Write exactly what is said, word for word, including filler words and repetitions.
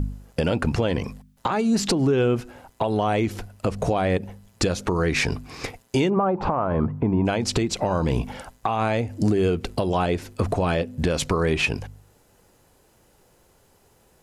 and uncomplaining. I used to live a life of quiet desperation. In my time in the United States Army, I lived a life of quiet desperation.